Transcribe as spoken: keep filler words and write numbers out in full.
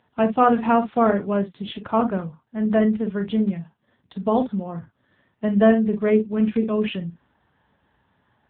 I thought of how far it was to Chicago, and then to Virginia, to Baltimore, and then the great wintry ocean.